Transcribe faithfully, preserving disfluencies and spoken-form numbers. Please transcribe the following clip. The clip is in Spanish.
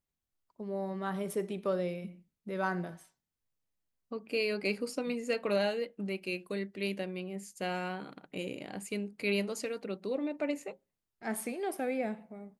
como más ese tipo de, de bandas. Ok, ok, justo me hice acordar de, de que Coldplay también está eh, haciendo, queriendo hacer otro tour, me parece. ¿Ah, sí? No sabía.